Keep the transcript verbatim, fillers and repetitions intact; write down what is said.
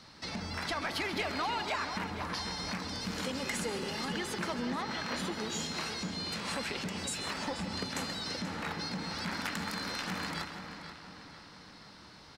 Çamaşırcı ne olacak? Deme kız öyle ya. Yazık kadına. Sulur.